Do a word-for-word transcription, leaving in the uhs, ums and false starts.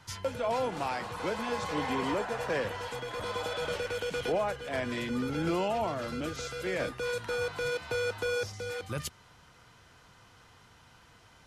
Oh my goodness, would you look at this? What an enormous spin. Let's